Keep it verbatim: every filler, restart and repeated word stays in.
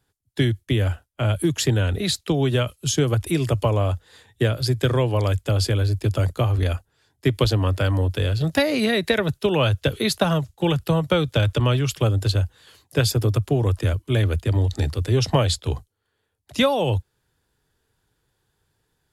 tyyppiä ää, yksinään istuu ja syövät iltapalaa ja sitten rouva laittaa siellä sitten jotain kahvia tippasemaan tai muuta. Ja sanoo, että hei, hei, tervetuloa, että istahan kuule tuohon pöytään, että mä just laitan tässä, tässä tuota puurot ja leivät ja muut, niin tuota, jos maistuu. Joo.